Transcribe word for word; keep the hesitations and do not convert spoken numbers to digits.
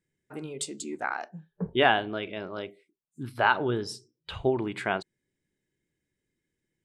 avenue to do that. Yeah, and like and like that was totally trans